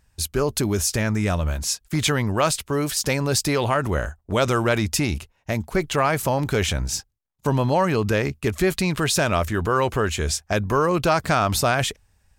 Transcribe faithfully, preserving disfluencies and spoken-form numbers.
is built to withstand the elements, featuring rust-proof stainless steel hardware, weather-ready teak, and quick-dry foam cushions. For Memorial Day, get fifteen percent off your Burrow purchase at burrow dot com slash